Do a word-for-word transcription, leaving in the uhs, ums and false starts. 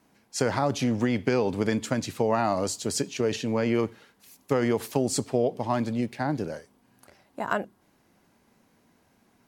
So how do you rebuild within twenty-four hours to a situation where you throw your full support behind a new candidate? Yeah, and